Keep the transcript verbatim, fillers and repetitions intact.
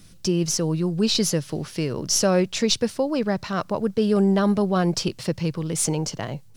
objectives or your wishes are fulfilled. So, Trish, before we wrap up, what would be your number one tip for people listening today?